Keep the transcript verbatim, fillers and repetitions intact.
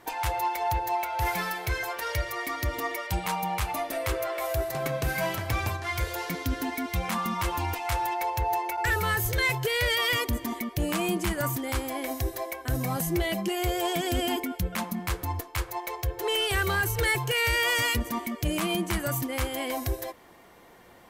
Make it, me I must make it in Jesus' name.